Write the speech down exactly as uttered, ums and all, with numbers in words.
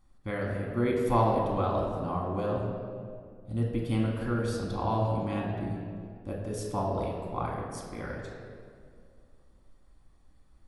Verily, a great folly dwelleth in our will, and it became a curse unto all humanity that this folly acquired spirit.